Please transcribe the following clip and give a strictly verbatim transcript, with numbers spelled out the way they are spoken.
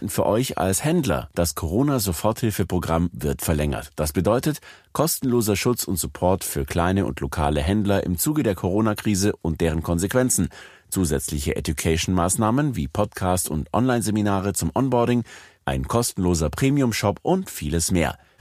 Für euch als Händler, das Corona-Soforthilfeprogramm wird verlängert. Das bedeutet kostenloser Schutz und Support für kleine und lokale Händler im Zuge der Corona-Krise und deren Konsequenzen. Zusätzliche Education-Maßnahmen wie Podcast- und Online-Seminare zum Onboarding, ein kostenloser Premium-Shop und vieles mehr.